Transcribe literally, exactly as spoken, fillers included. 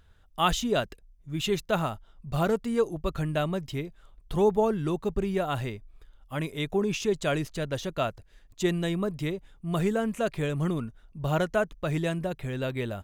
आशियात, विशेषतहा भारतीय उपखंडामध्ये थ्रोबॉल लोकप्रिय आहे आणि एकोणीसशे चाळीसच्या दशकात चेन्नईमध्ये महिलांचा खेळ म्हणून भारतात पहिल्यांदा खेळला गेला.